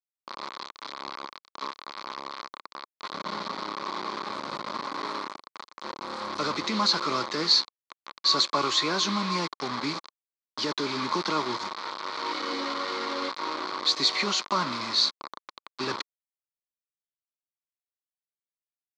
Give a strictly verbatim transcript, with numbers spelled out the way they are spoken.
Αγαπητοί μας ακροατές, σας παρουσιάζουμε μια εκπομπή για το ελληνικό τραγούδι. Στις πιο σπάνιες λεπτομέρειες